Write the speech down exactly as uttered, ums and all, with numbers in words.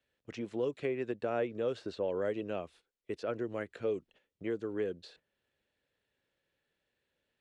But you've located the diagnosis all right enough. It's under my coat, near the ribs.